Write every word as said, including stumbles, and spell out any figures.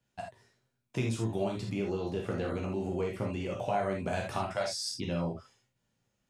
things were going to be a little different. They were going to move away from the acquiring bad contracts, you know,